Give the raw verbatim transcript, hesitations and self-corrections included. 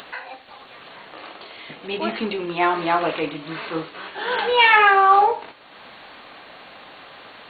Maybe what? You can do meow meow like I did before. Meow.